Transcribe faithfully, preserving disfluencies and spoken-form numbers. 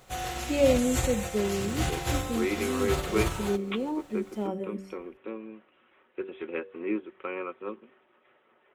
Here in today, reading real quick. Dum, dum, dum, dum. Guess I should have some music playing or something.